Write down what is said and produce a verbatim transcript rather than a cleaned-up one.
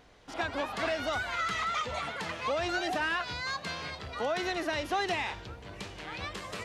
これぞ小泉さん小泉さん急いで